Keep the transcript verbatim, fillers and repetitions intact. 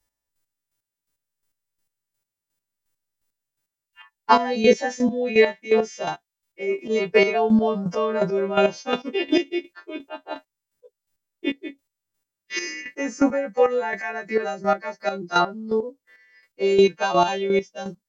Ay, esa es muy graciosa. Eh, le pega un montón a tu hermano esa película. Es súper por la cara, tío, las vacas cantando, el caballo está